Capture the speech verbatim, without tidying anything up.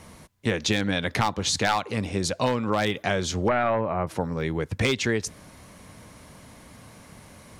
Yeah, Jim, an accomplished scout in his own right as well, uh, formerly with the Patriots.